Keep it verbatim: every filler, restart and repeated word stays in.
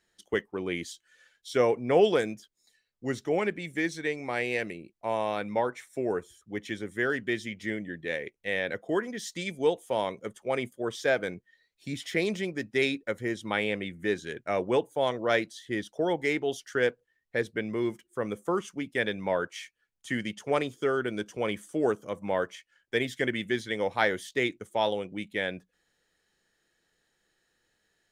quick release. So Noland was going to be visiting Miami on March fourth, which is a very busy junior day. And according to Steve Wiltfong of twenty-four seven, he's changing the date of his Miami visit. Uh, Wiltfong writes his Coral Gables trip has been moved from the first weekend in March to the twenty-third and the twenty-fourth of March. Then he's going to be visiting Ohio State the following weekend.